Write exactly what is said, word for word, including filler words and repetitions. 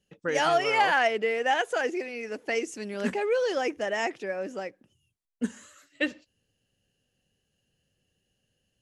Oh yeah, I do. That's why I was giving you the face when you're like, I really like that actor. I was like